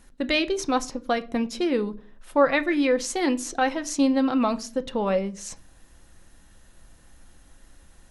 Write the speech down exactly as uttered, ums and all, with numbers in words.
The babies must have liked them too, for every year since I have seen them amongst the toys.